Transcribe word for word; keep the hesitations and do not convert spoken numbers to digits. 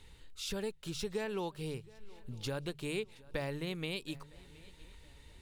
छड़े किश गै लोक हे जद् के पैह्‌लें में इक